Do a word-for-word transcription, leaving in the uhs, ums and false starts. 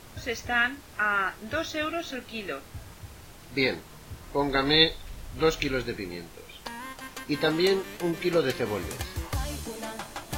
están a dos euros el kilo. Bien, póngame dos kilos de pimientos y también un kilo de cebollas.